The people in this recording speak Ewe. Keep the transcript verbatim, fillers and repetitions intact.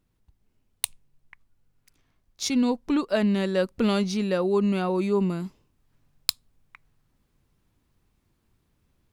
Tsinokplu ene le kplɔ dzi le wo nɔewo yome.